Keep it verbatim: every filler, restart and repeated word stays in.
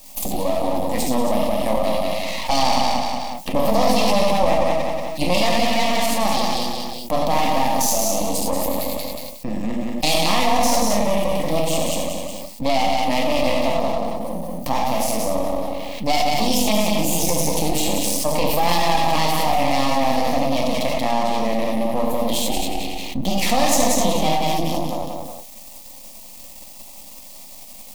There's no way, no way. Uh, Mokobo's World Tour, you may not make that much money, but by God, the song was worth it. Mm-hmm. And I also made a prediction that, and I made it a couple podcasts ago, that these entities, these institutions, okay, Vana, iFlyer, now they're cutting edge technology, they're in the world industry, because of the people,